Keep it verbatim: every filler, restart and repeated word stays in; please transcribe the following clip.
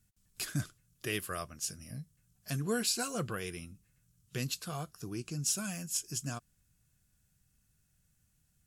Dave Robinson here. And we're celebrating Bench Talk, The Week in Science is now